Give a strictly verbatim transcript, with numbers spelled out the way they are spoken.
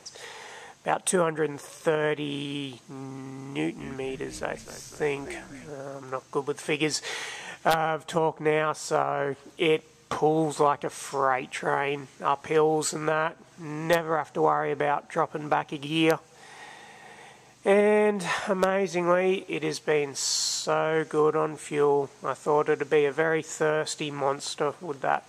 about two hundred thirty newton meters, I think. Uh, I'm not good with figures of torque now, so it pulls like a freight train up hills and that. Never have to worry about dropping back a gear. And amazingly, it has been so good on fuel. I thought it'd be a very thirsty monster with that